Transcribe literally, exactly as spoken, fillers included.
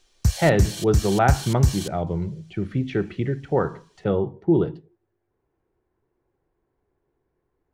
Head was the last Monkees album to feature Peter Tork till Pull It!